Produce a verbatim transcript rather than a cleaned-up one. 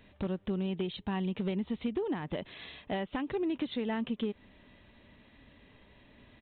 තොරතුනේ දේශපාලනික වෙනස සිදු වුණාද? සංක්‍රමණික ශ්‍රී ලාංකිකයේ